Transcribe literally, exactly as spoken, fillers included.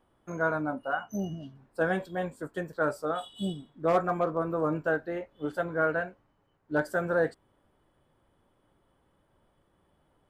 garden ಅಂತ seventh main fifteenth class door number ಬಂದು one thirty Wilson garden ಲಕ್ಸಂದ್ರ